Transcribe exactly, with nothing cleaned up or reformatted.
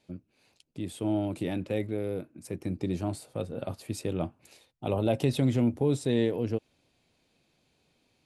qui sont, qui intègrent cette intelligence fa- artificielle-là. Alors, la question que je me pose, c'est aujourd'hui,